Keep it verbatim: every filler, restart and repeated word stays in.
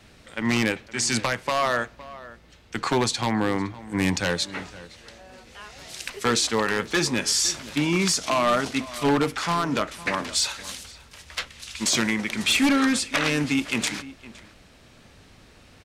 I mean it. This is by far the coolest homeroom in the entire school. First order of business. These are the code of conduct forms concerning the computers and the internet.